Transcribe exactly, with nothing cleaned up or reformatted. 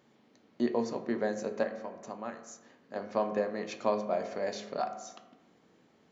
It also prevents attacks from termites and from damage caused by flash floods.